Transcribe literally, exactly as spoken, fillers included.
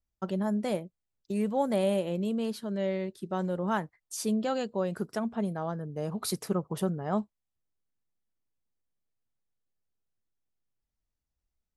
하긴 한데 일본의 애니메이션을 기반으로 한 진격의 거인 극장판이 나왔는데 혹시 들어보셨나요?